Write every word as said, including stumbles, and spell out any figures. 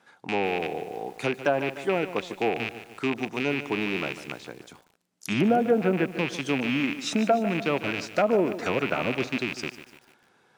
뭐 결단이 필요할 것이고 그 부분은 본인이 말씀하셔야죠. 이낙연 전 대표 혹시 좀 이 신당 문제와 관련해서 따로 대화를 나눠보신 적 있으세요?